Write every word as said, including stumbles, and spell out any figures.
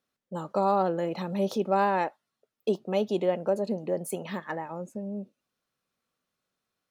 แล้วก็เลยทำให้คิดว่า อีกไม่กี่เดือนก็จะถึงเดือนสิงหาแล้ว ซึ่ง